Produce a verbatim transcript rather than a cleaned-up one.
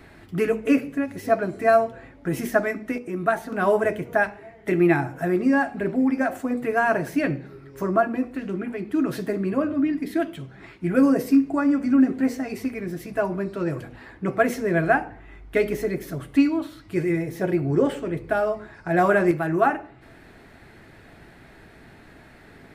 de lo extra que se ha planteado precisamente en base a una obra que está terminada. Avenida República fue entregada recién, formalmente el dos mil veintiuno, se terminó el dos mil dieciocho y luego de cinco años viene una empresa y dice que necesita aumento de obra. Nos parece de verdad que hay que ser exhaustivos, que debe ser riguroso el Estado a la hora de evaluar